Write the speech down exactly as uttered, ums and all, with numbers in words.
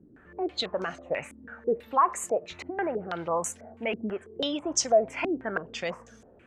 edge of the mattress with flag stitch turning handles, making it easy to rotate the mattress